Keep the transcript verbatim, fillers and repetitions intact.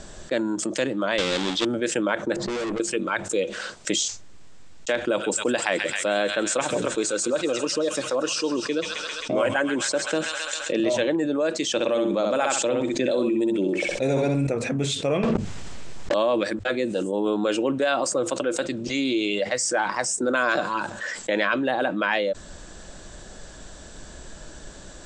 كان فارق معايا، يعني الجيم بيفرق معاك نفسيا وبيفرق معاك في في شكلك وفي كل حاجه، فكان صراحه فتره كويسه. بس دلوقتي مشغول شويه في حوار الشغل وكده، المواعيد عندي مش ثابته. اللي شاغلني دلوقتي الشطرنج بقى، بلعب شطرنج كتير قوي اليومين دول. ايه ده بجد انت بتحب الشطرنج؟ اه بحبها جدا ومشغول بيها اصلا الفتره اللي فاتت دي. حاسس حاسس ان انا يعني عامله قلق معايا.